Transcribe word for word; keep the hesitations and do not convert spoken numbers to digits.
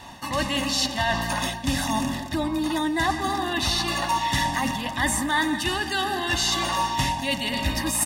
خودش کرد. میخوام دنیا نباشه اگه از من جدا شه، یه دل تو